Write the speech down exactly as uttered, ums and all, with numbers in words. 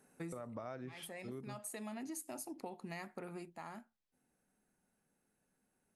Pois é. trabalho, Mas aí no final estudo. de semana descansa um pouco, né? Aproveitar.